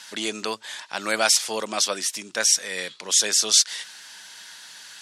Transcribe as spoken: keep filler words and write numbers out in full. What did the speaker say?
abriendo a nuevas formas o a distintos eh, procesos